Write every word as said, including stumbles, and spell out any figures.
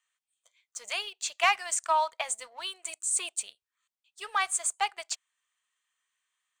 Today, Chicago is called as the Windy City. You might suspect that